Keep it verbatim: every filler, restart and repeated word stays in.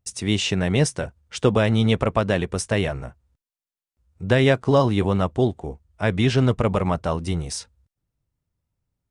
вещи на место, чтобы они не пропадали постоянно. Да я клал его на полку, обиженно пробормотал Денис.